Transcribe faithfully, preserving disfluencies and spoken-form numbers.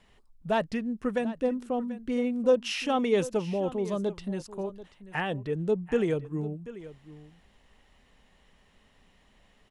That didn't prevent them from being the chummiest of mortals on the tennis court and in the billiard room.